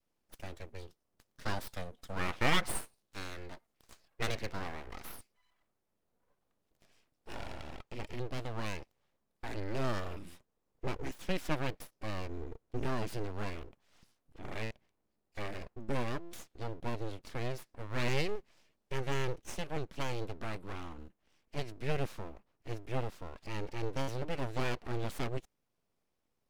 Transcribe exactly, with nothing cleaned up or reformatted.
It's going to be close to twelve hertz, and many people are on this. Uh, and, and by the way, I love, well, my three favorite um, noise in the world, alright? Uh, birds, little birds in the trees, rain, and then children play in the background. It's beautiful. It's beautiful. And, and there's a little bit of that on your side, which